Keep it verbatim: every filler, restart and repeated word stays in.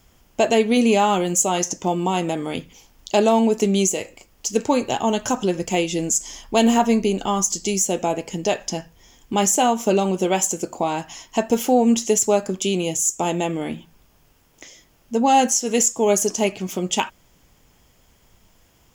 But they really are incised upon my memory, along with the music, to the point that on a couple of occasions, when having been asked to do so by the conductor, myself, along with the rest of the choir, have performed this work of genius by memory. The words for this chorus are taken from chapter